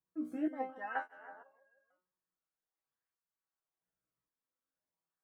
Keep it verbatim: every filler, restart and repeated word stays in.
See my cat?